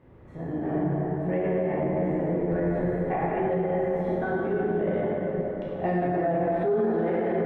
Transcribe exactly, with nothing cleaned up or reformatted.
And uh, sooner or later